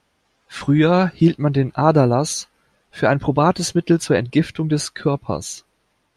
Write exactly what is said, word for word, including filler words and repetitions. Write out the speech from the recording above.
Früher hielt man den Aderlass für ein probates Mittel zur Entgiftung des Körpers.